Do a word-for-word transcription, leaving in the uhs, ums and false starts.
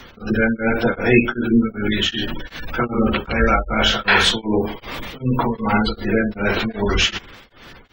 a rendelet, a helyi közművelési feladatok ellátásáról szóló önkormányzati rendelet módosítás.